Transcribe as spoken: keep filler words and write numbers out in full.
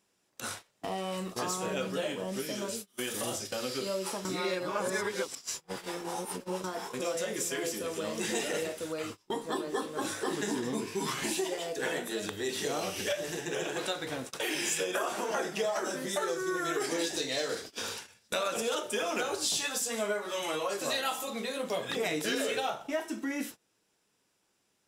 Um, Just on uh, really, Wednesday night. Real classic, that look good. We always have yeah, but here we go. We don't take it seriously. So Wednesday, we have to wait until Wednesday night. Yeah, there's a video. What type of content? Oh my god, that video is going to be the worst thing ever. No, that's, you're not doing it. That was the shittest thing I've ever done in my life. Because you're not fucking doing it properly. Yeah, you see that? You have to breathe.